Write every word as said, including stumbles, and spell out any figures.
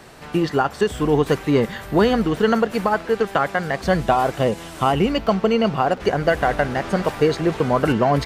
तीस लाख से शुरू हो सकती है। वहीं हम दूसरे नंबर की बात करें तो टाटा नेक्सन डार्क है। हाल ही में कंपनी ने भारत के अंदर टाटा नेक्सन का फेसलिफ्ट मॉडल लॉन्च